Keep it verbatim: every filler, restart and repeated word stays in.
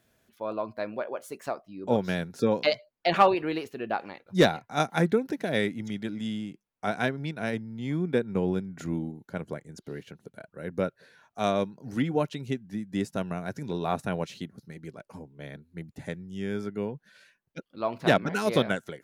for a long time. What what sticks out to you? Oh man, so and, and how it relates to The Dark Knight. Yeah, I, I don't think I immediately. I, I mean, I knew that Nolan drew kind of like inspiration for that, right? But um, rewatching Heat this time around, I think the last time I watched Heat was maybe like, oh man, maybe ten years ago. But, a long time. Yeah, but now right? it's yeah. on Netflix,